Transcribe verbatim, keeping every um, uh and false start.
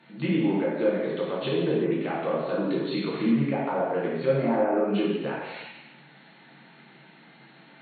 di divulgazione che sto facendo è dedicato alla salute psicofisica, alla prevenzione e alla longevità.